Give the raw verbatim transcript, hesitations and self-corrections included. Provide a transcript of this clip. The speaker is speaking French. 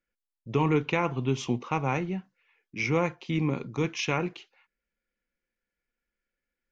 Dans le cadre de son travail, Joachim Gottschalk